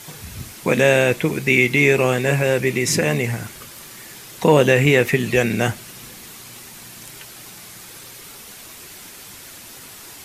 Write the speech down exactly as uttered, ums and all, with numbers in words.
ولا تؤذي جيرانها بلسانها، قال هي في الجنة.